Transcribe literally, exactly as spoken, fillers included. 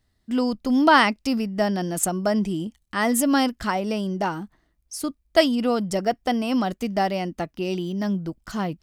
ಮೊದ್ಲು ತುಂಬಾ ಆಕ್ಟಿವ್ ಇದ್ದ ನನ್ನ ಸಂಬಂಧಿ ಅಲ್ಝೀಮರ್ ಕಾಯಿಲೆಯಿಂದ ಸುತ್ತ ಇರೋ ಜಗತ್ತನ್ನೇ ಮರ್ತಿದ್ದಾರೆ ಅಂತ ಕೇಳಿ ನಂಗ್ ದುಃಖ ಆಯ್ತು.